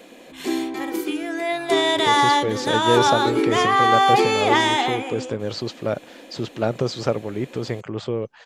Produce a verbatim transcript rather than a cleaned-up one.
Entonces pues allá es alguien que siempre le ha apasionado mucho pues tener sus, sus plantas, sus arbolitos, incluso